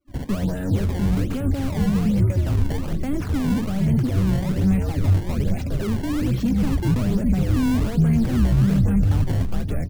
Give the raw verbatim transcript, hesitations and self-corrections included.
Whether working with yoga or doing it yourself, finish time to dive into yoga in my project. I open with a few times a day with my team or brainstorm this on top of the project.